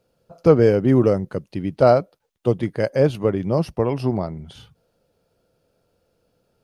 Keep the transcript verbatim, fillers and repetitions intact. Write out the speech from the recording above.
S'adapta bé a viure en captivitat, tot i que és verinós per als humans.